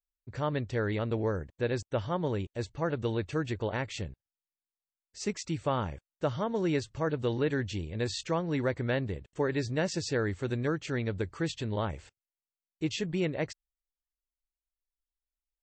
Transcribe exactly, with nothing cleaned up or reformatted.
commentary on the Word, that is, the homily, as part of the liturgical action. sixty-five. The homily is part of the liturgy and is strongly recommended, for it is necessary for the nurturing of the Christian life. It should be an ex